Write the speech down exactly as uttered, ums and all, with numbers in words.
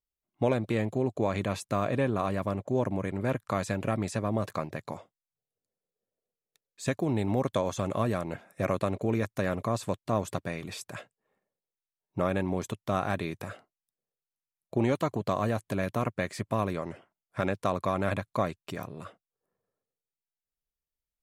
Molempien kulkua hidastaa edellä ajavan kuormurin verkkaisen rämisevä matkanteko. Sekunnin murto-osan ajan erotan kuljettajan kasvot taustapeilistä. Nainen muistuttaa äditä. Kun jotakuta ajattelee tarpeeksi paljon, hänet alkaa nähdä kaikkialla.